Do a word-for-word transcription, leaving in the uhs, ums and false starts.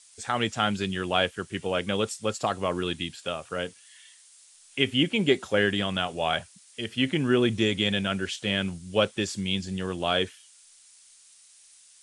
how many times in your life are people like, no, let's, let's talk about really deep stuff, right? If you can get clarity on that why, if you can really dig in and understand what this means in your life,